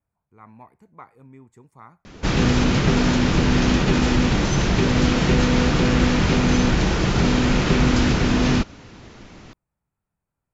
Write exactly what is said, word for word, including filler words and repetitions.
làm mọi thất bại âm mưu chống phá.